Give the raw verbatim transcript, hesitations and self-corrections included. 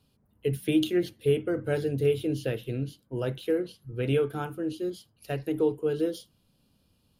It features paper presentation sessions, lectures, video conferences, technical quizzes.